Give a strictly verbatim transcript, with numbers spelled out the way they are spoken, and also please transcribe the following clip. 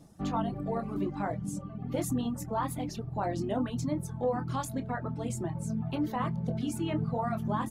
electronic or moving parts. This means GlassX requires no maintenance or costly part replacements. In fact, the P C M core of Glass